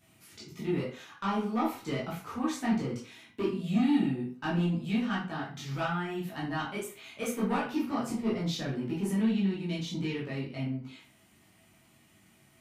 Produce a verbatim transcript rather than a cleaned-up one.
through it. I loved it, of course I did. But you, I mean, you had that drive and that, it's it's the work you've got to put in, Shirley, because I know, you know, you mentioned there about um,